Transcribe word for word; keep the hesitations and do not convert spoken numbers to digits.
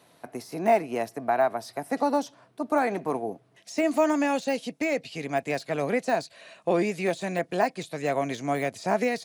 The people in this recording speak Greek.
Τη συνέργεια στην παράβαση καθήκοντος του πρώην Υπουργού. Σύμφωνα με όσα έχει πει ο επιχειρηματίας Καλογρίτσας, ο ίδιος ενεπλάκη στο διαγωνισμό για τις άδειες